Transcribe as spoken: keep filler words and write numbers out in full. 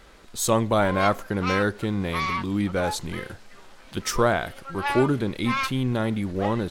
sung by an African American named Louis Vasnier. The track, recorded in eighteen ninety-one as